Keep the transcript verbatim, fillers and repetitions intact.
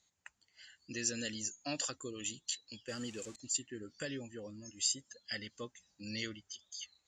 Des analyses anthracologiques ont permis de reconstituer le paléo-environnement du site à l'époque néolithique.